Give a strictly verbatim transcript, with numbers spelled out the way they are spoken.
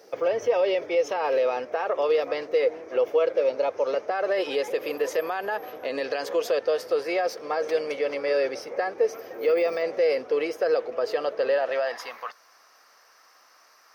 La afluencia hoy empieza a levantar, obviamente lo fuerte vendrá por la tarde y este fin de semana, en el transcurso de todos estos días, más de un millón y medio de visitantes y obviamente en turistas la ocupación hotelera arriba del cien por ciento.